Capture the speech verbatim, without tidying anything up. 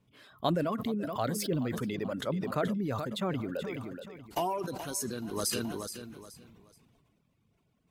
அந்த நாட்டின் அரசியலமைப்பு நீதிமன்றம் கடுமையாக சாடியுள்ளது.